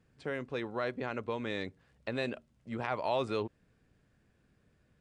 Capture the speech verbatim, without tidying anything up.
turn and play right behind Aubameyang, and then you have Ozil.